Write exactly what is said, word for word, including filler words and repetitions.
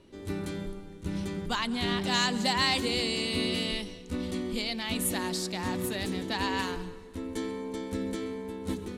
Baina ala ere, enaiz askatzen eta